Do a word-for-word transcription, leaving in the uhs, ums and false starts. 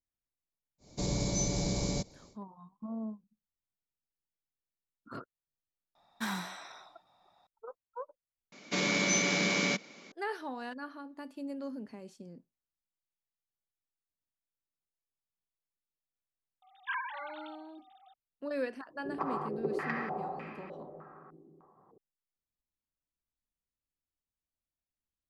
哦。那好呀，那好，他天天都很开心。嗯，我以为他，那那他每天都有新目标呢，多好。